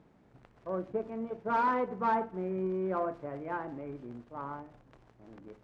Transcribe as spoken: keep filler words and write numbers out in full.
Oh, chicken, you tried to bite me, oh, I tell you I made him fly. And get